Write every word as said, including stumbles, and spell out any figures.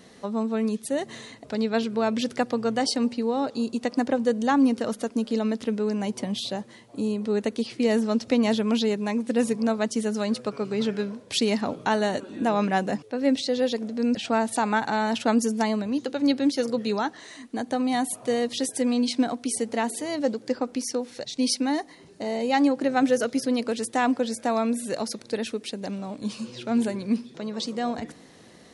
Nową Wolnicy, ponieważ była brzydka pogoda, siąpiło i, i tak naprawdę dla mnie te ostatnie kilometry były najcięższe i były takie chwile zwątpienia, że może jednak zrezygnować i zadzwonić po kogoś, żeby przyjechał, ale dałam radę. Powiem szczerze, że gdybym szła sama, a szłam ze znajomymi, to pewnie bym się zgubiła, natomiast wszyscy mieliśmy opisy trasy, według tych opisów szliśmy. Ja nie ukrywam, że z opisu nie korzystałam, korzystałam z osób, które szły przede mną i szłam za nimi, ponieważ ideą